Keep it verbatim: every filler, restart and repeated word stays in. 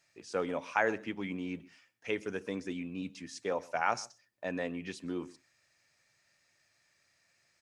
So, you know, hire the people you need, pay for the things that you need to scale fast, and then you just move